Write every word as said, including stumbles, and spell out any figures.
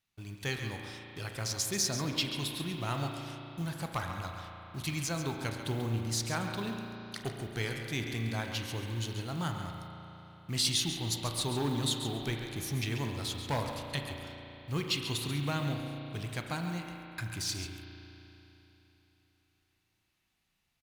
All'interno della casa stessa noi ci costruivamo una capanna utilizzando cartoni di scatole o coperte e tendaggi fuori uso della mamma, messi su con spazzoloni o scope che fungevano da supporti. Ecco, noi ci costruivamo quelle capanne anche se